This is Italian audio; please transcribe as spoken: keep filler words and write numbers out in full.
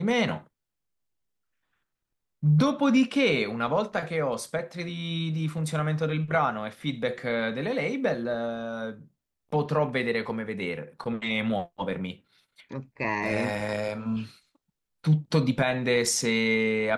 meno. Dopodiché, una volta che ho spettri di, di funzionamento del brano e feedback eh, delle label, eh, potrò vedere come vedere, come muovermi. Ok. Ehm, tutto dipende se